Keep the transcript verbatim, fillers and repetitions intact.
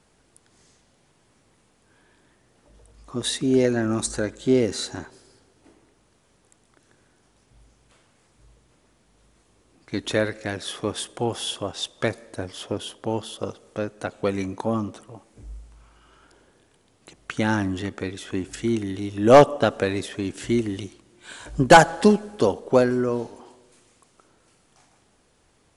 Così è la nostra Chiesa, che cerca il suo sposo, aspetta il suo sposo, aspetta quell'incontro, che piange per i suoi figli, lotta per i suoi figli, dà tutto quello